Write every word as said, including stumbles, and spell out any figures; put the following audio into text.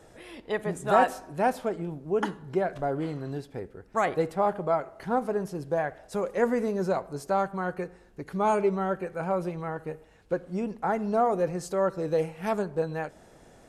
if it's not. That's, that's what you wouldn't get by reading the newspaper. Right. They talk about confidence is back, so everything is up. The stock market, the commodity market, the housing market. But you, I know that historically they haven't been that